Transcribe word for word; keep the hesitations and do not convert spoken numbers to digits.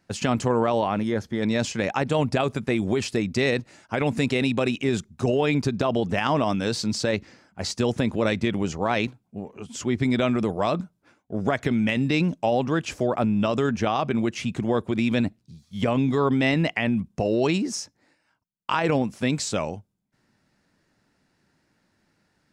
That's John Tortorella on E S P N yesterday. I don't doubt that they wish they did. I don't think anybody is going to double down on this and say, I still think what I did was right. Sweeping it under the rug, recommending Aldrich for another job in which he could work with even younger men and boys. I don't think so.